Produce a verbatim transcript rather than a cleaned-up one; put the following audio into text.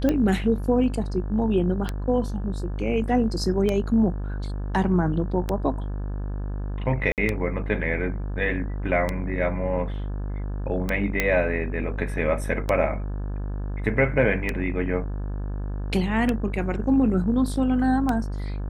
estoy más eufórica, estoy como viendo más cosas, no sé qué y tal, entonces voy ahí como armando poco a poco. Ok, es bueno tener el plan, digamos, o una idea de, de lo que se va a hacer para siempre prevenir, digo yo. Claro, porque aparte como no es uno solo nada más,